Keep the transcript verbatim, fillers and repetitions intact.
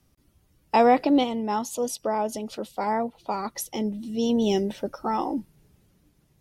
I recommend mouseless browsing for Firefox and Vimium for Chrome.